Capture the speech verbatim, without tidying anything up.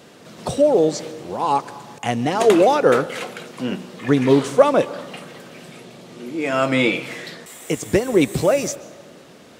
Corals, rock, and now water mm. removed from it. Yummy. It's been replaced